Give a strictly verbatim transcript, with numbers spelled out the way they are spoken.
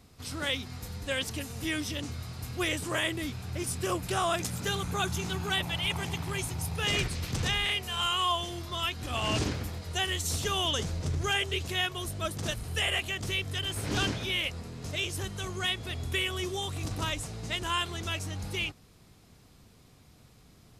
Tree, there is confusion. Where's Randy? He's still going, still approaching the ramp at ever-decreasing speeds. And oh my god, that is surely Randy Campbell's most pathetic attempt at a stunt yet. He's hit the ramp at barely walking pace and hardly makes a dent